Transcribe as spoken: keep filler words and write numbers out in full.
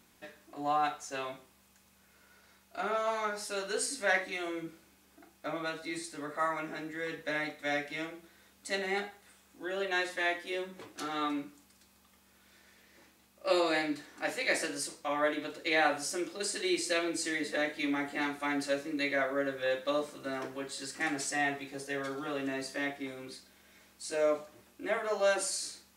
a lot, so. Uh, so this vacuum I'm about to use the Riccar one hundred bagged vacuum. ten amp, really nice vacuum. Um, oh, and I think I said this already, but the, yeah, the Simplicity seven series vacuum I can't find, so I think they got rid of it, both of them, which is kind of sad because they were really nice vacuums. So, nevertheless,